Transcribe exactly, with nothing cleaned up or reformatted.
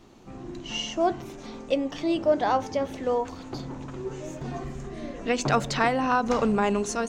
Schutz im Krieg und auf der Flucht. Recht auf Teilhabe und Meinungsäußerung.